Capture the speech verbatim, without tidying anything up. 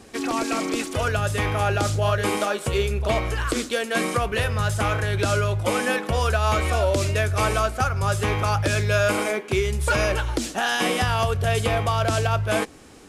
La pistola deja la cuarenta y cinco. Si tienes problemas arréglalo con el corazón. Deja las armas, deja el erre quince. Hey, yo, te llevará la per...